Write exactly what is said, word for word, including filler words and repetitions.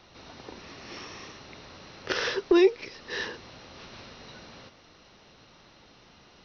Like...